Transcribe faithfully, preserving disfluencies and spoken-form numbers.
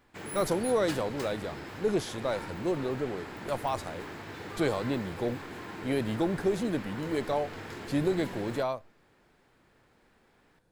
那从另外一个角度来讲，那个时代很多人都认为要发财，最好念理工，因为理工科系的比例越高，其实那个国家